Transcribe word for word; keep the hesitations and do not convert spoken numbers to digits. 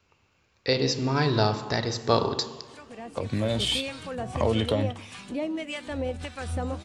It is my love that is bold. طب ماشي، هقول لك انا.